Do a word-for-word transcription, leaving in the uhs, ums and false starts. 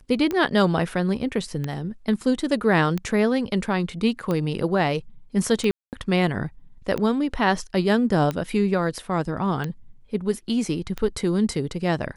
They did not know my friendly interest in them, and flew to the ground, trailing and trying to decoy me away in such a marked manner that when we passed a young dove a few yards farther on, it was easy to put two and two together.